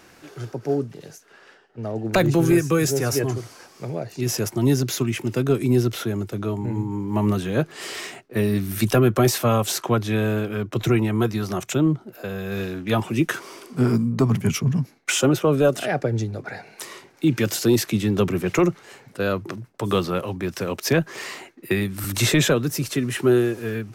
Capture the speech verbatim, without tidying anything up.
że popołudnie jest. Na ogół tak, bo, wie, bo jest, jest jasno. Wieczór. No właśnie. Jest jasno. Nie zepsuliśmy tego i nie zepsujemy tego, hmm. mam nadzieję. Witamy Państwa w składzie potrójnie medioznawczym. Jan Chudzik. Dobry wieczór. Przemysław Wiatr. A ja powiem dzień dobry. I Piotr Stoński. Dzień dobry wieczór. To ja pogodzę obie te opcje. W dzisiejszej audycji chcielibyśmy